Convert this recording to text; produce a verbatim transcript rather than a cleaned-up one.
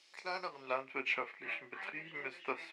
kleineren landwirtschaftlichen Betrieben ist das